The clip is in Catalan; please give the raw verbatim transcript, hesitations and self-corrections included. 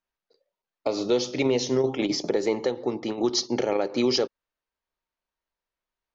Els dos primers nuclis presenten continguts relatius a